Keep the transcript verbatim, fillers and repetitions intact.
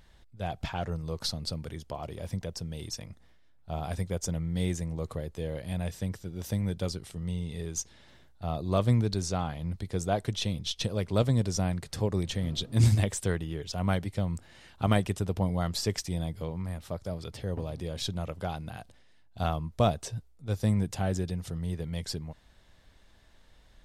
that pattern looks on somebody's body. I think that's amazing. Uh, I think that's an amazing look right there. And I think that the thing that does it for me is uh, loving the design, because that could change. Ch- like loving a design could totally change in the next thirty years. I might become, I might get to the point where I'm sixty and I go, oh, man, fuck, that was a terrible idea. I should not have gotten that. Um, but the thing that ties it in for me that makes it more